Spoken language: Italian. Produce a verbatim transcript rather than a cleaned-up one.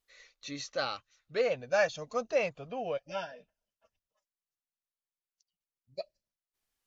Ci sta. Bene, dai, sono contento. Due, dai.